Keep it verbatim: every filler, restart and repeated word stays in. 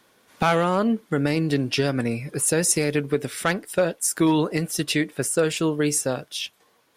Baran remained in Germany, associated with the Frankfurt School Institute for Social Research.